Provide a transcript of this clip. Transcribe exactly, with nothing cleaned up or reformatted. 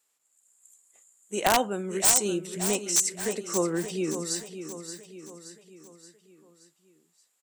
The album received mixed critical reviews.